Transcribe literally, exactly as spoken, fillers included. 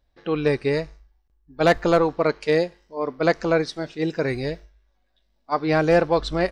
Tool लेके black colour ऊपर रखे और ब्लैक कलर इसमें फिल करेंगे। अब यहाँ लेयर बॉक्स में